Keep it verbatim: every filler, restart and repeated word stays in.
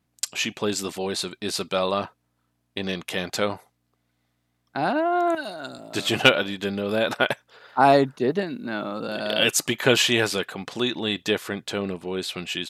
she plays the voice of Isabella in Encanto. Ah. Did you know? You didn't know that? I didn't know that. It's because she has a completely different tone of voice when she's